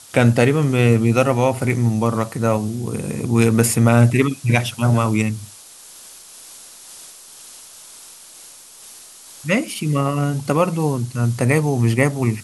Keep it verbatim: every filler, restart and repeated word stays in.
كان تقريبا بي- بيدرب هو فريق من بره كده و... و... بس ما تقريبا ما نجحش معاهم قوي يعني. ماشي، ما انت برضو انت, انت جايبه مش جايبه